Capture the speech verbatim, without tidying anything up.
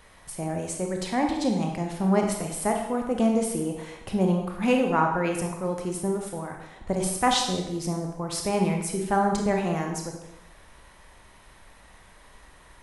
Series, they returned to Jamaica, from whence they set forth again to sea, committing greater robberies and cruelties than before, but especially abusing the poor Spaniards who fell into their hands with